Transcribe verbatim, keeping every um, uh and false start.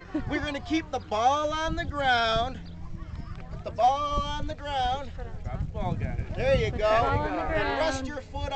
We're going to keep the ball on the ground. Put the ball on the ground. Got the ball, guys. There you go. And rest your foot